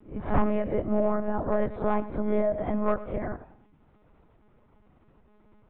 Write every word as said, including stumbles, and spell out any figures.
you tell me a bit more about what it's like to live and work here?